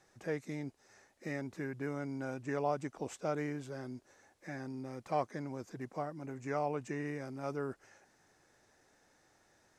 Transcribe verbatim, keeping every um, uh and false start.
taking into doing uh, geological studies and, and uh, talking with the Department of Geology and other